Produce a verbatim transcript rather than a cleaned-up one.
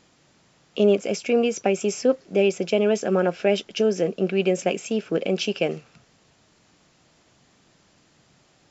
in its extremely spicy soup there is A generous amount of fresh chosen ingredients like seafood and chicken